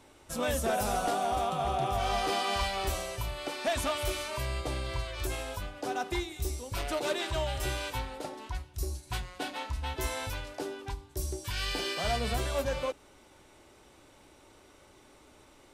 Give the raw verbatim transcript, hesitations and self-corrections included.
Eso estará. Eso para ti con mucho cariño. Para los amigos de todo.